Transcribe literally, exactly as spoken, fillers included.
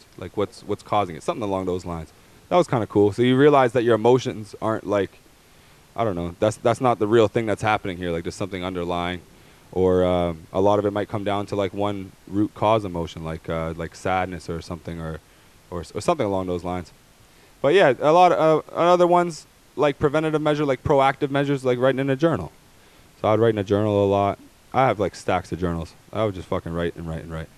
Like, what's what's causing it? Something along those lines. That was kind of cool. So you realize that your emotions aren't like, I don't know, that's that's not the real thing that's happening here. Like, there's something underlying, or um, a lot of it might come down to like one root cause emotion, like uh, like sadness or something, or, or or something along those lines. But yeah, a lot of uh, other ones like preventative measure, like proactive measures, like writing in a journal. So I would write in a journal a lot. I have like stacks of journals. I would just fucking write and write and write.